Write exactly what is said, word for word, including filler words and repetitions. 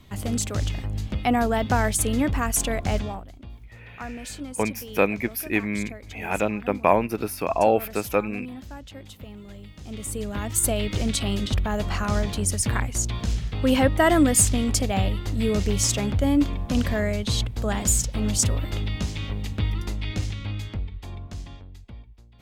Athens, Georgia, and are led by our senior pastor, Ed Walden. Und dann gibt es eben, ja, dann, dann bauen sie das so auf, dass dann We hope that in listening today, you will be strengthened, encouraged, blessed, and restored.